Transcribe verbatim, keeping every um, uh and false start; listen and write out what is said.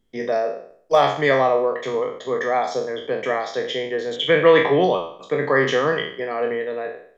that left me a lot of work to to address, and there's been drastic changes. It's been really cool. It's been a great journey, you know what I mean? And I